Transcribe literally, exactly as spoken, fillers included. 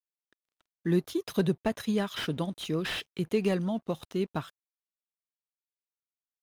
Le titre de patriarche d'Antioche est également porté par